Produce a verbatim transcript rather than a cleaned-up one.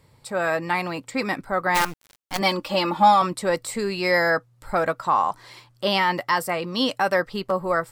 to a nine-week treatment program and then came home to a two-year protocol. And as I meet other people who are